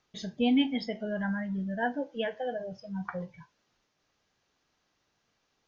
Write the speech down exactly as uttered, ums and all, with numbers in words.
El que sostiene es de color amarillo dorado y alta graduación alcohólica.